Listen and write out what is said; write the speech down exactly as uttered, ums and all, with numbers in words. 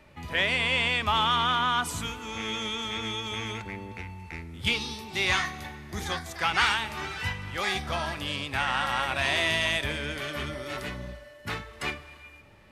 出ますインディアン嘘つかない良い子になれる